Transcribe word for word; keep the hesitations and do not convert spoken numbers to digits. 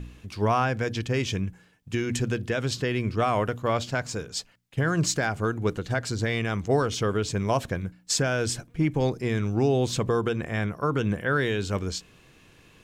dry vegetation due to the devastating drought across Texas. Karen Stafford with the Texas A and M Forest Service in Lufkin says people in rural, suburban, and urban areas of the state